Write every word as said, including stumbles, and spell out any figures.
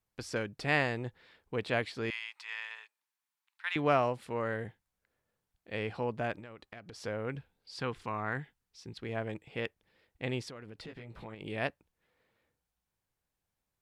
episode ten, which actually did pretty well for a Hold That Note episode so far, since we haven't hit any sort of a tipping point yet.